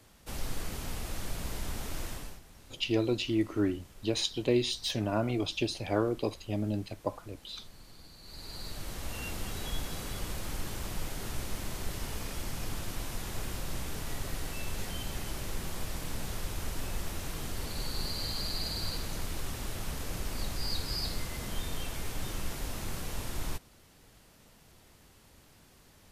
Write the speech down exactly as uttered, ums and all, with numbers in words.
Geology agree, yesterday's tsunami was just a herald of the imminent apocalypse.